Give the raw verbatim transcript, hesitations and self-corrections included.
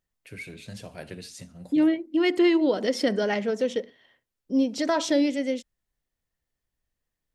就是生小孩这个事情很苦。因为因为对于我的选择来说，就是你知道生育这件事。